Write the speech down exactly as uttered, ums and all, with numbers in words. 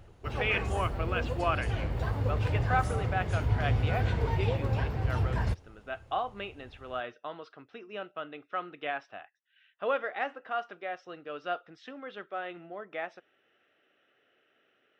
We're paying more for less water. Well, to get properly back on track, the actual issue facing our road system is that all maintenance relies almost completely on funding from the gas tax. However, as the cost of gasoline goes up, consumers are buying more gas